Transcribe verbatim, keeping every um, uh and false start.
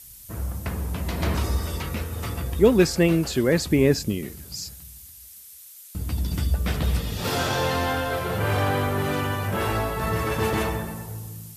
You're listening to S B S News.